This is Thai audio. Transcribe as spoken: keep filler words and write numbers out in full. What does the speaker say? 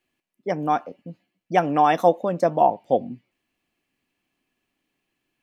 อย่างน้อย อย่างน้อยเขาควรจะบอกผม